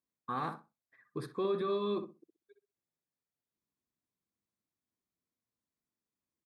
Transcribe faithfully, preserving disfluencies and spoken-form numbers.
हाँ, उसको जो